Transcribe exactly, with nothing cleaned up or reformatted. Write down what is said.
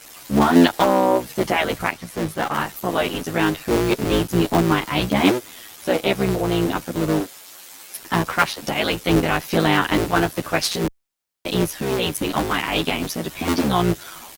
One of the daily practices that I follow is around who needs me on my A game. So every morning I put a little uh, Crush It Daily thing that I fill out, and one of the questions is who needs me on my A game. So depending on